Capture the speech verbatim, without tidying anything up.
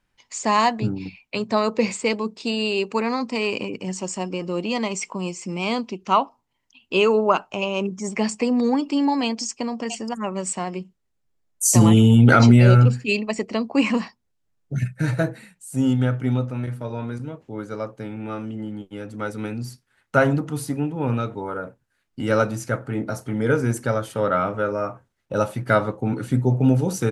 sabe? Hum, Então eu percebo que por eu não ter essa sabedoria, né, esse conhecimento e tal, eu eh, me desgastei muito em momentos que eu não precisava, sabe? Então acho que sim, quando eu a tiver outro minha, filho vai ser tranquila. sim, minha prima também falou a mesma coisa. Ela tem uma menininha de mais ou menos, tá indo pro segundo ano agora. E ela disse que a prim- as primeiras vezes que ela chorava, ela, ela ficava como, ficou como você,